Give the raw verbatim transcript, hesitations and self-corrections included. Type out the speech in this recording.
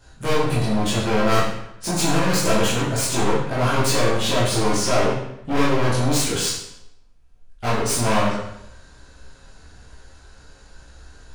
Then, continued Chandrana, since you have an establishment, a steward, and a hotel in Shamsuddin's Valley, you only want a mistress. Albert smiled.